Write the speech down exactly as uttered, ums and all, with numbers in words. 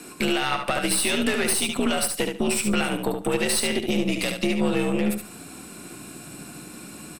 La aparición de vesículas de pus blanco puede ser indicativo de un